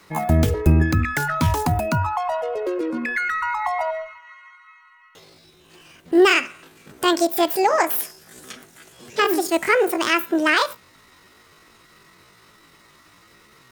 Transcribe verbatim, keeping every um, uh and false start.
Na, dann geht's jetzt los. Herzlich willkommen zum ersten Live